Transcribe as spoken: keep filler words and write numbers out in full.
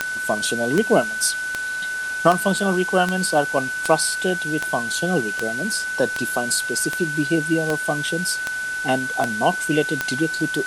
functional requirements. Non-functional requirements are contrasted with functional requirements that define specific behavior or functions and are not related directly to